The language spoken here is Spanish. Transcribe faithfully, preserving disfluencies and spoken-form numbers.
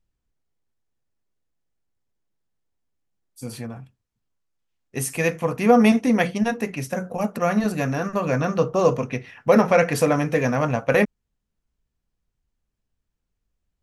Sensacional. Es que deportivamente, imagínate que estar cuatro años ganando, ganando todo, porque, bueno, fuera que solamente ganaban la Premier.